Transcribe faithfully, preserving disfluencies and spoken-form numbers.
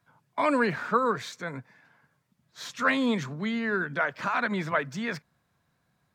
unrehearsed and strange, weird dichotomies of ideas